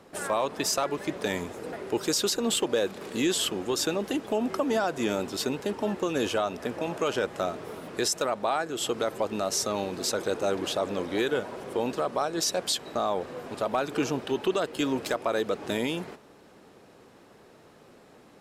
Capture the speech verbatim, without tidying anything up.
Falta e sabe o que tem. Porque se você não souber isso, você não tem como caminhar adiante, você não tem como planejar, não tem como projetar. Esse trabalho sob a coordenação do secretário Gustavo Nogueira foi um trabalho excepcional, um trabalho que juntou tudo aquilo que a Paraíba tem.